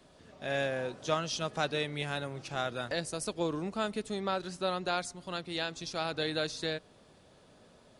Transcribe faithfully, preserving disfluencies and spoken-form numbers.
جانشون فدای میهنمون کردن. احساس غرور میکنم که تو این مدرسه دارم درس میخونم که یه همچین شهدایی داشته.